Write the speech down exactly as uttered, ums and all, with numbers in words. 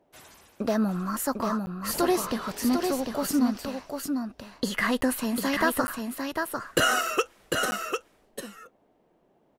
でもまさかストレスで発熱を起こすなんて意外と繊細だぞ。